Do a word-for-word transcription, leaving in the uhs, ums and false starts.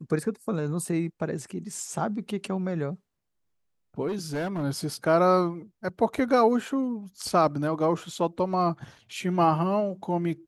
Por isso que eu tô falando, eu não sei, parece que ele sabe o que que é o melhor. Pois é, mano, esses caras. É porque gaúcho sabe, né? O gaúcho só toma chimarrão, come